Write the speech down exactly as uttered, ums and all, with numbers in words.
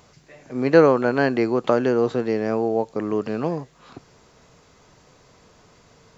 middle of the night they go toilet also they never walk alone you know